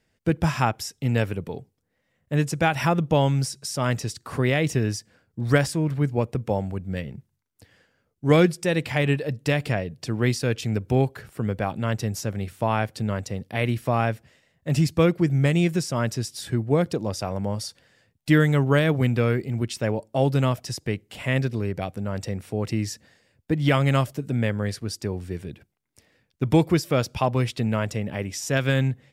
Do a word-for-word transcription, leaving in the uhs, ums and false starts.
but perhaps inevitable. And it's about how the bomb's scientist creators wrestled with what the bomb would mean. Rhodes dedicated a decade to researching the book from about nineteen seventy-five to nineteen eighty-five, and he spoke with many of the scientists who worked at Los Alamos during a rare window in which they were old enough to speak candidly about the nineteen forties, but young enough that the memories were still vivid. The book was first published in nineteen eighty-seven.